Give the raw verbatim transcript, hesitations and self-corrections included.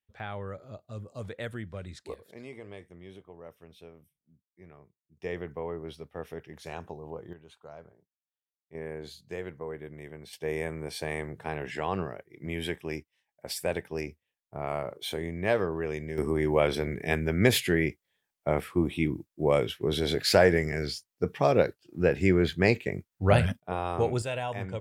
power of, of everybody's gift. Well, and you can make the musical reference of, you know, David Bowie was the perfect example of what you're describing. Is David Bowie didn't even stay in the same kind of genre musically, aesthetically. Uh, so you never really knew who he was. And, and the mystery of who he was was as exciting as the product that he was making. Right. Um, what was that album cover